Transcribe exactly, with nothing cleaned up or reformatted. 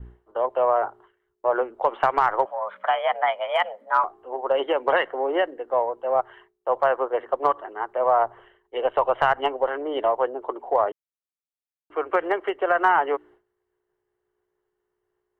ดอกแต่ว่าพอเรื่องความสามารถของใครยันไหนก็ยันเนาะผู้ใดเยี่ยมบ่ได้ก็บ่เยี่ยมแต่ก็แต่ว่าต่อไปเพิ่นก็สิกำหนดอ่ะนะแต่ว่าเอกสารศาสตร์ยังก็บ่ทันมีเนาะเพิ่นยังค้นคว้าเพิ่นเพิ่นยังพิจารณาอยู่